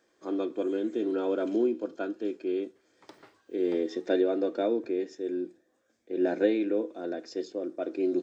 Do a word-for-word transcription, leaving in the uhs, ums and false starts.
trabajando actualmente en una obra muy importante que eh, se está llevando a cabo, que es el, el arreglo al acceso al parque industrial